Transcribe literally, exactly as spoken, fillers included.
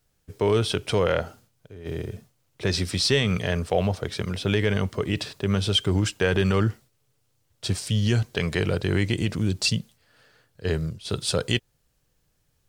både Septoria øh, klassificeringen af en former for eksempel, så ligger den jo på et. Det man så skal huske, det er det nul til fire, den gælder. Det er jo ikke et ud af ti. Øhm, så, så et